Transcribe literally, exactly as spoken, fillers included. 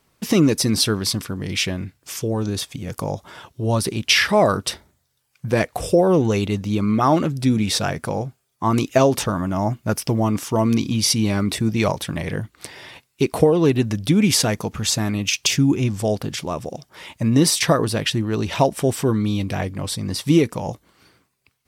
The thing that's in service information for this vehicle was a chart that correlated the amount of duty cycle on the L terminal, that's the one from the E C M to the alternator. It correlated the duty cycle percentage to a voltage level. And this chart was actually really helpful for me in diagnosing this vehicle.